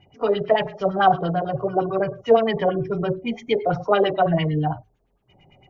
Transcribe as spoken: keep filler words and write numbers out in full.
Fu il pezzo nato dalla collaborazione tra Lucio Battisti e Pasquale Panella.